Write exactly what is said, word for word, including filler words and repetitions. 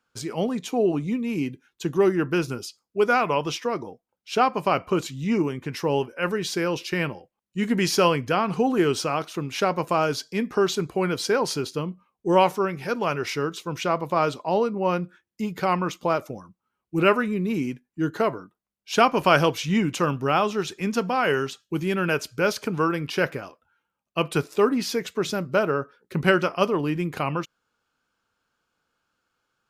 is the only tool you need to grow your business without all the struggle. Shopify puts you in control of every sales channel. You could be selling Don Julio socks from Shopify's in-person point-of-sale system or offering headliner shirts from Shopify's all-in-one e-commerce platform. Whatever you need, you're covered. Shopify helps you turn browsers into buyers with the internet's best converting checkout, up to thirty-six percent better compared to other leading commerce.